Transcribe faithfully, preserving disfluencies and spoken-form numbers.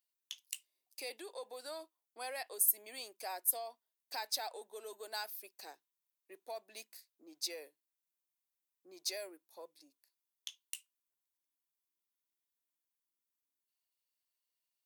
Kedu obodo nwere osimiri nke atọ kacha ogologo n'Afrịka? Republic Niger. Niger Republic.